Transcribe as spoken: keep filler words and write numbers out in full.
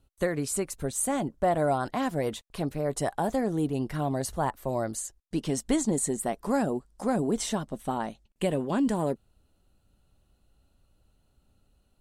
thirty-six percent better on average compared to other leading commerce platforms. Because businesses that grow, grow with Shopify. Get a one dollar